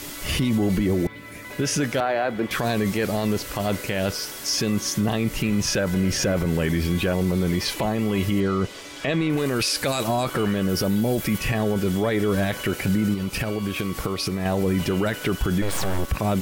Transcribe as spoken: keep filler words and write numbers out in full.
he will be a winner. This is a guy I've been trying to get on this podcast since nineteen seventy-seven, ladies and gentlemen, and he's finally here. Emmy winner Scott Aukerman is a multi-talented writer, actor, comedian, television personality, director, producer, and podcast.